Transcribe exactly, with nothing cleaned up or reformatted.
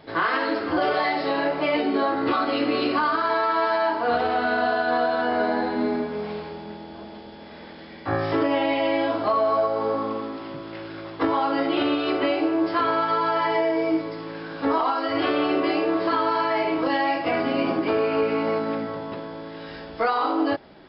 And pleasure in the money we earn. Sail home on an evening tide, on an evening tide we're getting near from the